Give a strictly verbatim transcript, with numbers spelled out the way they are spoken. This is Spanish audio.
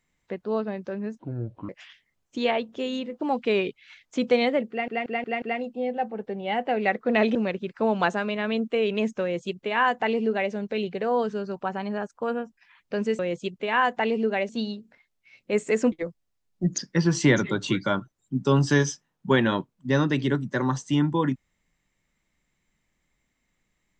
respetuoso. Entonces, como que sí hay que ir como que, si tienes el plan, plan, plan, plan, plan y tienes la oportunidad de hablar con alguien, sumergir como más amenamente en esto, decirte, ah, tales lugares son peligrosos o pasan esas cosas. Entonces, decirte, ah, tales lugares sí, es, es un... Eso es cierto, chica. Entonces, bueno, ya no te quiero quitar más tiempo. Ahorita